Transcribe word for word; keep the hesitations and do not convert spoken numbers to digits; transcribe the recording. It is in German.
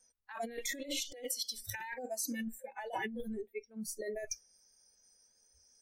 Aber natürlich stellt sich die Frage, was man für alle anderen Entwicklungsländer tut.